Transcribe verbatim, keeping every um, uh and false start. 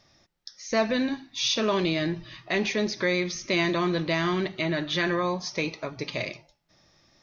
Seven Scillonian entrance graves stand on the down in a general state of decay.